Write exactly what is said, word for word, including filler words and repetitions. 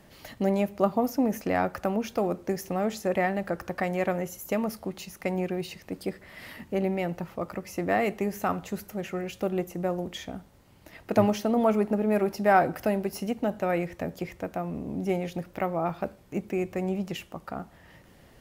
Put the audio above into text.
Но не в плохом смысле, а к тому, что вот ты становишься реально как такая нервная система с кучей сканирующих таких элементов вокруг себя, и ты сам чувствуешь уже, что для тебя лучше. Потому что, ну, может быть, например, у тебя кто-нибудь сидит на твоих каких-то там денежных правах, и ты это не видишь пока.